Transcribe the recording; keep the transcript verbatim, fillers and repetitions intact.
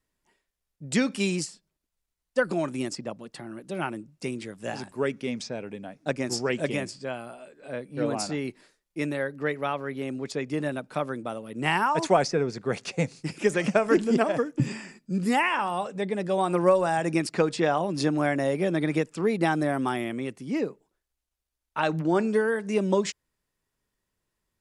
Dukies, they're going to the N C double A tournament. They're not in danger of that. It was a great game Saturday night. Against, great against uh, uh, U N C in their great rivalry game, which they did end up covering, by the way. Now, that's why I said it was a great game. Because they covered the yeah. number. Now they're going to go on the road against Coach L and Jim Larinaga, and they're going to get three down there in Miami at the U. I wonder the emotion.